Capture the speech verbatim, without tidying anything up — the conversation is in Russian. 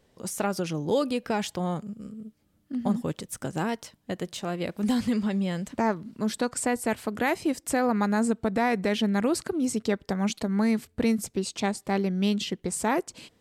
сразу же логика, что угу. он хочет сказать, этот человек в данный момент. Да, что касается орфографии, в целом она западает даже на русском языке, потому что мы, в принципе, сейчас стали меньше писать,